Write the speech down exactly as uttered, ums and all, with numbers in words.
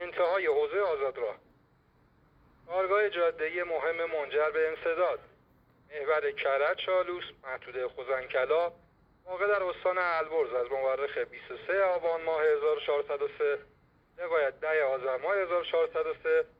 انتهای حوزه آزادراه. کارگاه جاده‌ای مهم منجر به انسداد محور کرج چالوس محدوده خوزنکلا واقع در استان البرز از مورخ بیست و سه آبان ماه هزار و چهارصد و سه لغایت ده آذر ماه هزار و چهارصد و سه